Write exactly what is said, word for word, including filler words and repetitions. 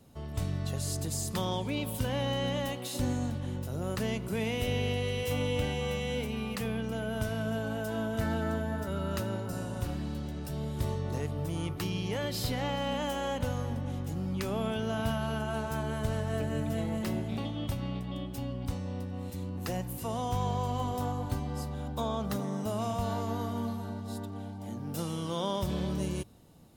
Just a small reflection of a greater love. Let me be a shadow in your light that falls on the lost and the lonely.